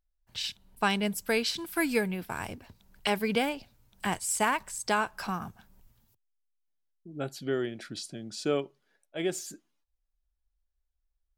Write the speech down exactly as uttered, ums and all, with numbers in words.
Find inspiration for your new vibe every day at Saks dot com. That's very interesting. So I guess